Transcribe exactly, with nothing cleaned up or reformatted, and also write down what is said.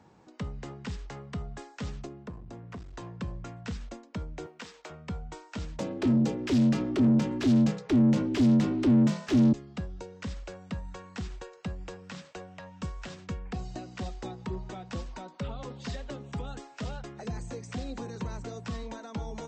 I got sixteen for this Roscoe thing, but I'm almost